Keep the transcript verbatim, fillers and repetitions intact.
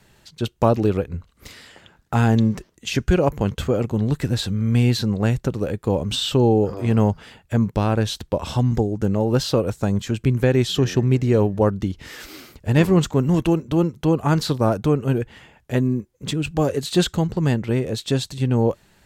It's just badly written. And she put it up on Twitter going, look at this amazing letter that I got. I'm so, oh. you know, embarrassed but humbled and all this sort of thing. She was being very social media wordy. And everyone's going, no, don't, don't, don't answer that. Don't. And she goes, but it's just complimentary. It's just, you know,